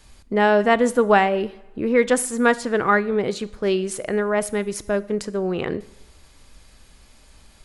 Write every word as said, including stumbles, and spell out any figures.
No, that is the way. You hear just as much of an argument as you please, and the rest may be spoken to the wind.